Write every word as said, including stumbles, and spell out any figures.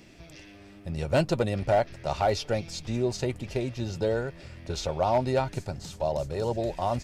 In the event of an impact, the high-strength steel safety cage is there to surround the occupants while available on